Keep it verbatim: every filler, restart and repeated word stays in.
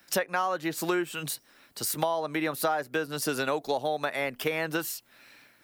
technology solutions to small and medium-sized businesses in Oklahoma and Kansas.